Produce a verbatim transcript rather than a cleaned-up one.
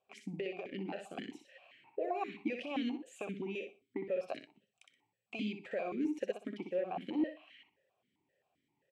big investment. Or you can simply repost it. The pros to this particular method